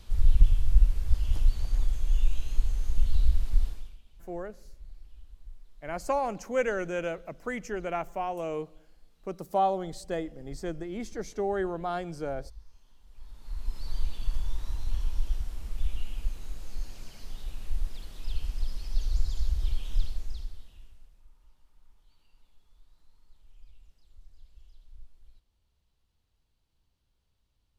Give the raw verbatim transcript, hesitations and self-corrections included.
For us. And I saw on Twitter that a, a preacher that I follow put the following statement. He said, the Easter story reminds us